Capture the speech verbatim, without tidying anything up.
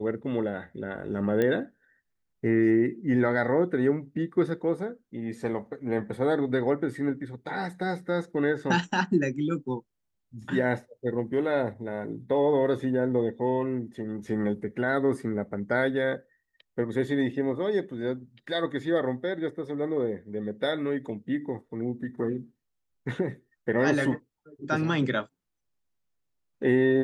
mover como la, la, la madera, eh, y lo agarró, traía un pico esa cosa, y se lo, le empezó a dar de golpes así en el piso, tas, tas, tas, con eso. ¡Hala, qué loco! Ya hasta se rompió la, la, todo, ahora sí ya lo dejó sin, sin el teclado, sin la pantalla, pero pues ahí sí le dijimos, oye, pues ya, claro que sí iba a romper, ya estás hablando de, de metal, ¿no? Y con pico, con un pico ahí. Pero era ¡Hala, súper tan pesado. Minecraft! Eh,